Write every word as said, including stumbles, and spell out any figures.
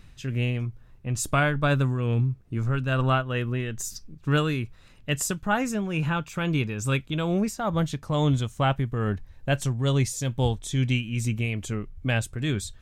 game inspired by The Room. You've heard that a lot lately. It's really, it's surprisingly how trendy it is. Like, you know, when we saw a bunch of clones of Flappy Bird, that's a really simple two D easy game to mass produce.